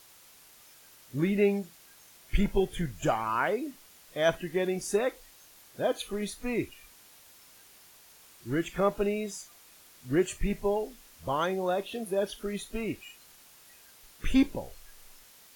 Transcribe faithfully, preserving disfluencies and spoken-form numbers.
leading people to die after getting sick, that's free speech. Rich companies, rich people buying elections, that's free speech. People